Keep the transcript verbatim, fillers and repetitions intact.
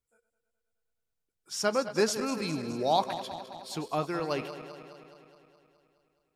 some of this movie walked so other like